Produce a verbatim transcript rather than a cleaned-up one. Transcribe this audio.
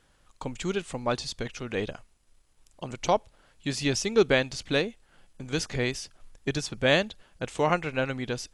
computed from multispectral data. On the top, you see a single band display. In this case, it is the band at four hundred nanometers